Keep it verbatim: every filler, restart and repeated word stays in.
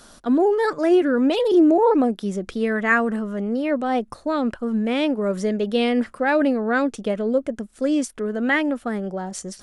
A moment later, many more monkeys appeared out of a nearby clump of mangroves and began crowding around to get a look at the fleas through the magnifying glasses.